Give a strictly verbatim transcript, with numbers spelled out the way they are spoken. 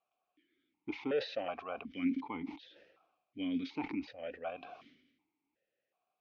The first side read a blank quote, while the second side read,